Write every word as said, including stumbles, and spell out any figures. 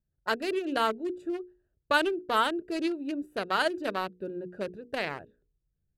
اگر یہِ لاگوٗ چھُ، پنُن پان کٔرِو یِم سوال جواب دِنہٕ خٲطرٕ تیار۔